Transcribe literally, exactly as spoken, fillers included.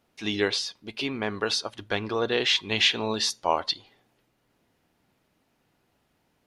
leaders became members of the Bangladesh Nationalist Party.